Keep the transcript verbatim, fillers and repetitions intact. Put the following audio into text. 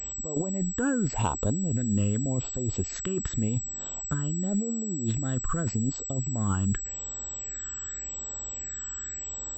But when it does happen that a name or face escapes me, I never lose my presence of mind.